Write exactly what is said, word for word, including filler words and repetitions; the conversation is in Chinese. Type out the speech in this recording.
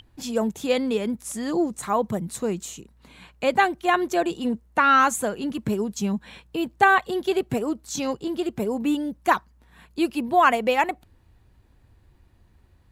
是用天然植物草本萃取，会当减少你用打扫引起皮肤痒，因为打引起你皮肤痒，引起你皮肤敏感，尤其抹咧袂安尼。